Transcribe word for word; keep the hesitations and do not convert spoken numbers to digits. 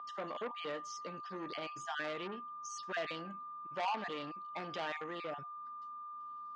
from opiates include anxiety, sweating, vomiting, and diarrhea.